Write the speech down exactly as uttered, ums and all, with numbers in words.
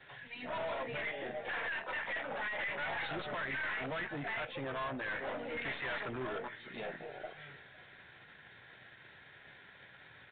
So this part, he's lightly touching it on there in case he has to move it.